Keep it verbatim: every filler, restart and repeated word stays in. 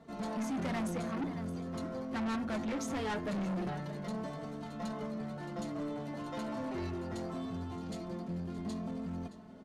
इसी तरह से हम तमाम कटलेट्स तैयार कर लेंगे।